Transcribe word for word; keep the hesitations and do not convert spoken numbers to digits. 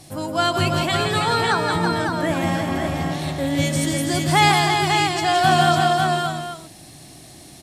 For what we can no longer bear, this is the path.